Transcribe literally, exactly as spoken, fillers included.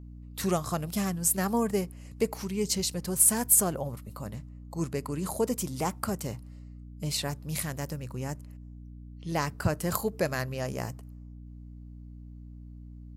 توران خانم که هنوز نمرده، به کوری چشم تو صد سال عمر میکنه. گور به گوری خودتی لکاته. اشرت میخندد و میگوید لکاته خوب به من میآید.